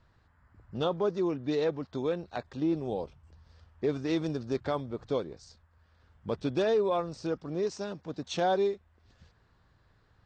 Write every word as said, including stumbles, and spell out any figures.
Nobody will be able to win a clean war, if they, even if they come victorious. But today we are in Srebrenica, Putichari,